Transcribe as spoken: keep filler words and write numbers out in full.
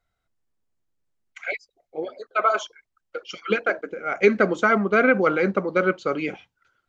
هو أنت بقى ش شُغلتك بتبقى أنت مساعد مدرب والّا أنت مدرب صريح؟